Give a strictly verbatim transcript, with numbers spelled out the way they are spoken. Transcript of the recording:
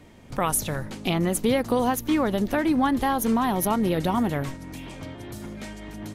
Froster, and this vehicle has fewer than thirty-one thousand miles on the odometer.